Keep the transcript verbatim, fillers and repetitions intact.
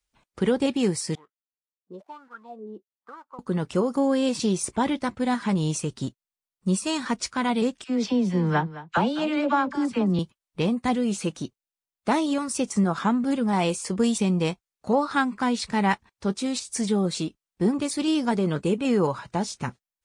プロデビューする。にせんごねんに同国の強豪 エーシー スパルタプラハに移籍。にせんはちからゼロきゅうシーズンはバイエルレバークーゼンにレンタル移籍。だいよん節のハンブルガー エスブイ 戦で後半開始から途中出場し、ブンデスリーガでのデビューを果たした。